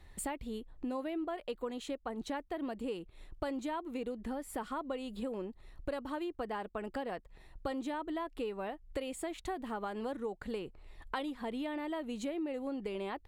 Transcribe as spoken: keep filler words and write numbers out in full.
साठी नोव्हेंबर एकोणीसशे पंच्याहत्तर मध्ये पंजाब विरुद्ध सहा बळी घेऊन प्रभावी पदार्पण करत पंजाबला केवळ त्रेसष्ट धावांवर रोखले आणि हरियाणाला विजय मिळवून देण्यात